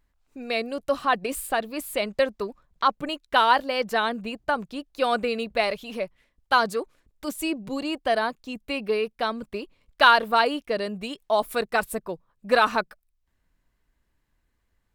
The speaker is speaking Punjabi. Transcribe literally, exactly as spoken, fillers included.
ਮੈਨੂੰ ਤੁਹਾਡੇ ਸਰਵਿਸ ਸੈਂਟਰ ਤੋਂ ਆਪਣੀ ਕਾਰ ਲੈ ਜਾਣ ਦੀ ਧਮਕੀ ਕਿਉਂ ਦੇਣੀ ਪੈ ਰਹੀ ਹੈ ਤਾਂ ਜੋ ਤੁਸੀਂ ਬੁਰੀ ਤਰ੍ਹਾਂ ਕੀਤੇ ਗਏ ਕੰਮ 'ਤੇ ਕਾਰਵਾਈ ਕਰਨ ਦੀ ਔਫ਼ਰ ਕਰ ਸਕੋ? ਗ੍ਰਾਹਕ